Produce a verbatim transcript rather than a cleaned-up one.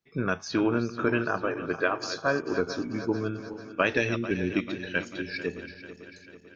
Nationen können aber im Bedarfsfall oder zu Übungen weiterhin benötigte Kräfte stellen.